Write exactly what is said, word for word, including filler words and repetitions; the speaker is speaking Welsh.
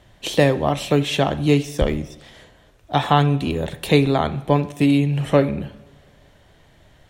Llew arllwysiad ieithoedd, ehangdir, ceilan, Bontddu, Rhwyn.